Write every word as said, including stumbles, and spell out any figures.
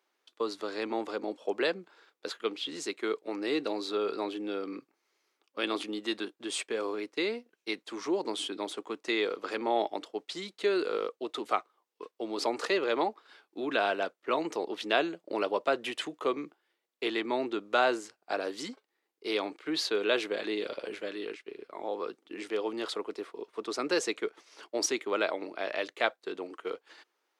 pose vraiment, vraiment problème. Parce que comme tu dis, c'est qu'on est dans, euh, dans, une, on est dans une idée de, de supériorité et toujours dans ce, dans ce côté vraiment anthropique, euh, auto, enfin, homocentré vraiment, où la, la plante, au final, on ne la voit pas du tout comme élément de base à la vie. Et en plus, là, je vais aller, je vais aller, je vais, je vais revenir sur le côté photosynthèse, c'est que on sait que voilà, on, elle, elle capte donc